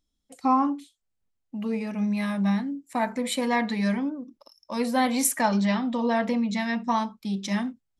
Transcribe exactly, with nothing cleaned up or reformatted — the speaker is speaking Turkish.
Pound duyuyorum ya ben. Farklı bir şeyler duyuyorum. O yüzden risk alacağım. Dolar demeyeceğim ve pound diyeceğim.